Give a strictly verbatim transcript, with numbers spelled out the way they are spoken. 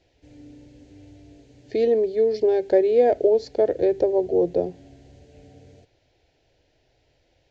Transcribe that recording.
фильм южная корея оскар этого года